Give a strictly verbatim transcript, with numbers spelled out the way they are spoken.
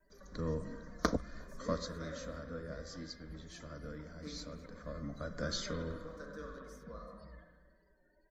تو خاطره شهدای عزیز به ویژه شهدای هشت سال دفاع مقدس رو